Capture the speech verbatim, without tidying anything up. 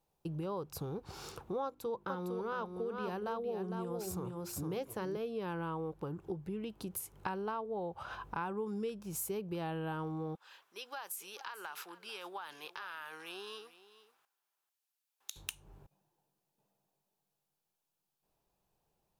ẹ̀gbẹ́ ọ̀tún. Wọ́n to àwòrán àkóódì aláwọ̀ omi ọsàn mẹ́ta lẹ́yìn ara wọn pẹ̀lú òbíríkìtì aláwọ̀ aró méjì sẹ́gbẹ̀ẹ́ ara wọn nígbà tí àlàfo díẹ̀ wà ní àárín.